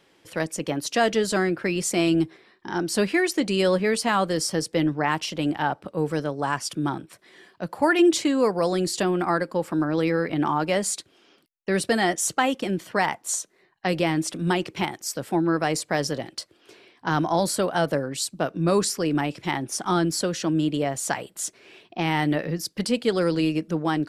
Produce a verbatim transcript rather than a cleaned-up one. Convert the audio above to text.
Threats against judges are increasing. Um, so here's the deal. Here's how this has been ratcheting up over the last month. According to a Rolling Stone article from earlier in August, there's been a spike in threats against Mike Pence, the former vice president, um, also others, but mostly Mike Pence on social media sites. And it's particularly the one